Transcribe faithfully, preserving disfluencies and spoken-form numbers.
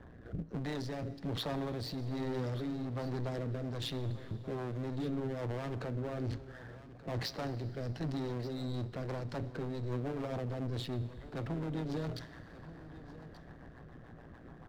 ډېر زیات نقصان ورسېږي، هغوی باندې لاره بنده شي. او میلیونو افغان کډوال پاکستان کې پراته دي، هغوی تګ راتګ کوي، د هغو لاره بنده شي. تر ټولو ډېر زیات